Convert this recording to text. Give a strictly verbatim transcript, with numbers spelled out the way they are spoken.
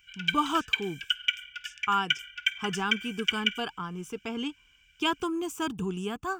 بہت خوب! آج حجام کی دکان پر آنے سے پہلے کیا تم نے سر دھو لیا تھا؟